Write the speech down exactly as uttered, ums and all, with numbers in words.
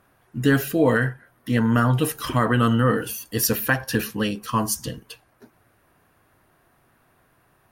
Therefore, the amount of carbon on Earth is effectively constant.